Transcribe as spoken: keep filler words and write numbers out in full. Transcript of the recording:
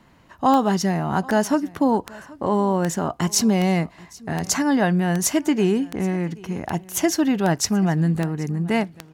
어, 맞아요. 아까 어, 서귀포, 어, 에서 아침에, 아침에 창을 열면 새들이, 예, 이렇게 아, 새소리로 아침을 맞는다고 그랬는데,